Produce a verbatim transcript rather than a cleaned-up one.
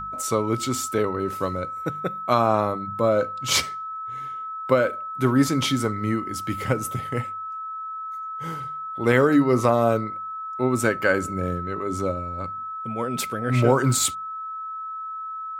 so let's just stay away from it. um, but she, but the reason she's a mute is because they, Larry was on, what was that guy's name? It was uh, the Morton Springer show. Morton Sp-